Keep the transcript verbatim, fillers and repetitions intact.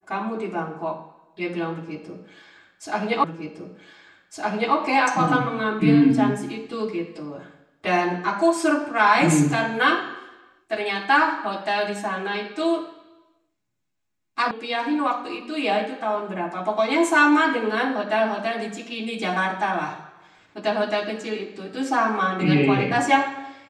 kamu di Bangkok, dia bilang begitu. Seakhirnya oh, begitu. Seakhirnya oke, okay, aku akan mengambil chance itu gitu. Dan aku surprise hmm. karena ternyata hotel di sana itu rupiahin waktu itu ya, itu tahun berapa. Pokoknya sama dengan hotel-hotel di Cikini, Jakarta lah. Hotel-hotel kecil itu, itu sama dengan kualitas yang